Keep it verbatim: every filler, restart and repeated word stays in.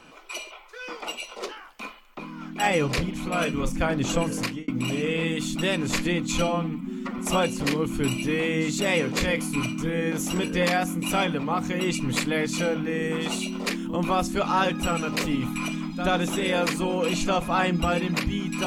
Ey, oh Beatfly, du hast keine Chance gegen mich, denn es steht schon zwei zu null für dich. Ey, oh, checkst du das? Mit der ersten Zeile mache ich mich lächerlich. Und was für alternativ? Das ist eher so, ich lauf ein bei dem Beat.